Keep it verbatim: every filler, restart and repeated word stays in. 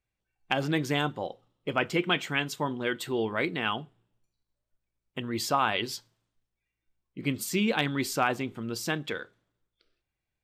As an example, if I take my transform layer tool right now and resize, you can see I am resizing from the center.